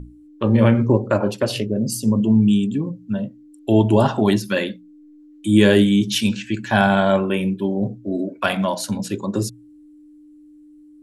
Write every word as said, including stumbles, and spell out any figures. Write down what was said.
Então, minha mãe me colocava de castigando em cima do milho, né? Ou do arroz, velho. E aí tinha que ficar lendo o Pai Nosso não sei quantas